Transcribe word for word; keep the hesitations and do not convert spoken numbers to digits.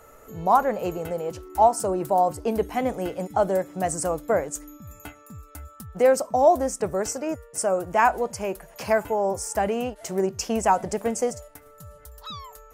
Modern avian lineage also evolved independently in other Mesozoic birds. There's all this diversity, so that will take careful study to really tease out the differences.